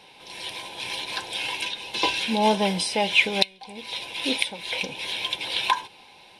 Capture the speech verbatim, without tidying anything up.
more than saturated. It's okay.